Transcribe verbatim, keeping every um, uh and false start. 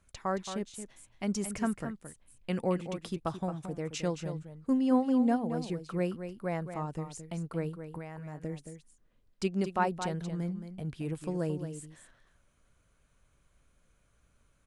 hardships, and discomforts in order to keep a home for their children, whom you only know as your great-grandfathers and great-grandmothers, dignified gentlemen and beautiful ladies.